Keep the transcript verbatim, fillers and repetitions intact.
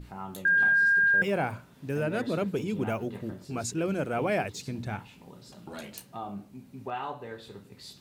Naira da zanen murabba'i guda uku masu launin rawaya a cikinta.